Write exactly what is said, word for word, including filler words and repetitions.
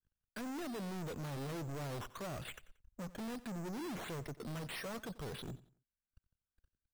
I never knew that my leg while crushed were connected with any circuit that might shock a person.